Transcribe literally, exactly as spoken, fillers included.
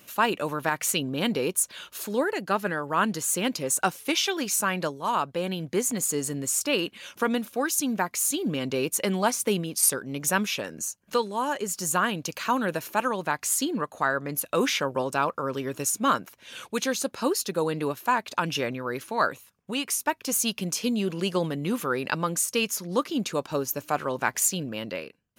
fight over vaccine mandates, Florida Governor Ron DeSantis officially signed a law banning businesses in the state from enforcing vaccine mandates unless they meet certain exemptions. The law is designed to counter the federal vaccine requirements OSHA rolled out earlier this month, which are supposed to go into effect on January fourth. We expect to see continued legal maneuvering among states looking to oppose the federal vaccine mandate.